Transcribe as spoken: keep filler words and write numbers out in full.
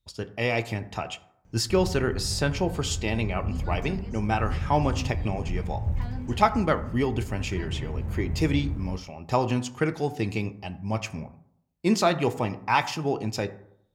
that A I can't touch. The skills that are essential for standing out and thriving, no matter how much technology evolves. We're talking about real differentiators here, like creativity, emotional intelligence, critical thinking, and much more. Inside, you'll find actionable insight